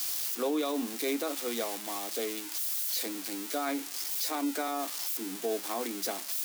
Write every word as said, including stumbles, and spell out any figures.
老友唔記得去油麻地晴平街參加帆步跑練習。